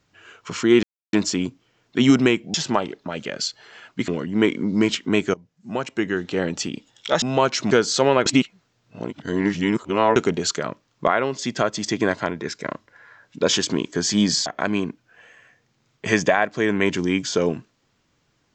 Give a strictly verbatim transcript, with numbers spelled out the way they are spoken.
for free agency, that you would make, just my my guess, because more you make make make a much bigger guarantee. That's much more, because someone like Steve took a discount, but I don't see Tatis taking that kind of discount. That's just me, because he's, I mean, his dad played in the major leagues, so